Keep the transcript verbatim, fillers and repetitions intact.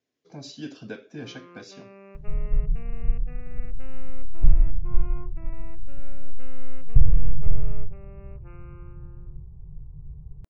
ainsi être adaptés à chaque patient.